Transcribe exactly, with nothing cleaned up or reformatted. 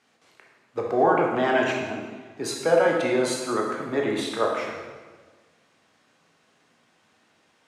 The Board of Management is fed ideas through a committee structure.